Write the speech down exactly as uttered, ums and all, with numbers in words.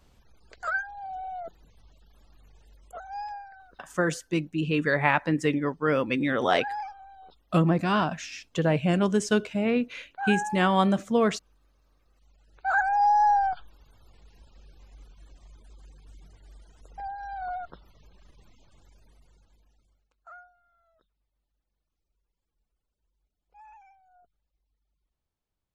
First big behavior happens in your room and you're like, oh my gosh, did I handle this okay? He's now on the floor.